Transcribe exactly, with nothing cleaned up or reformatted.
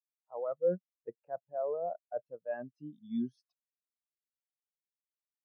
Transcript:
However, the Cappella Attavanti used